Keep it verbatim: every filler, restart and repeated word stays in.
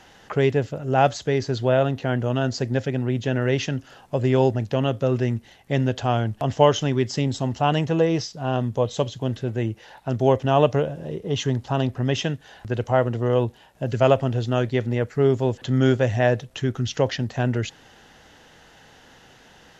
creative lab space as well in Carndonagh and significant regeneration of the old McDonagh building in the town. Unfortunately, we'd seen some planning delays, um, but subsequent to the An Bord Pleanála issuing planning permission, the Department of Rural Development has now given the approval to move ahead to construction tenders.